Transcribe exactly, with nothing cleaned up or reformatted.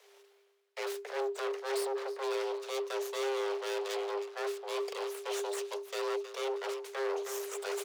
Aufgrund der großen Popularität der Serie war dann noch fast nicht inzwischen spezielle Game of Thrones, das